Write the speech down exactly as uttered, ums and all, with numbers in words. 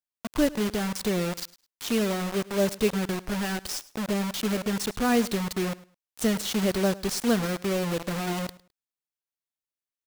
quickly downstairs, Sheila with less dignity perhaps than she had been surprised into, since she had left a slimmer girlhood behind.